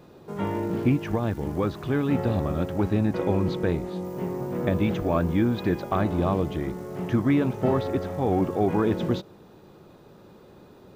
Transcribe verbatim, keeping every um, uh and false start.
Each rival was clearly dominant within its own space, and each one used its ideology to reinforce its hold over its